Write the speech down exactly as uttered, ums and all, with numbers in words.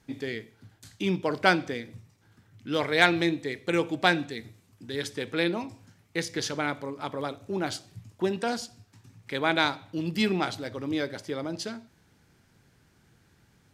importante, lo realmente preocupante de este pleno es que se van a aprobar unas cuentas que van a hundir más la economía de Castilla-La Mancha